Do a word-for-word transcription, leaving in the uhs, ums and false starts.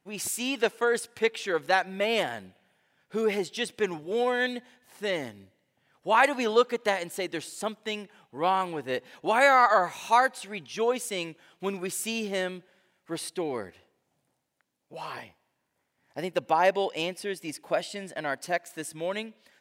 we see the first picture of that man who has just been worn thin. Why do we look at that and say there's something wrong with it? Why are our hearts rejoicing when we see him restored? Why? I think the Bible answers these questions in our text this morning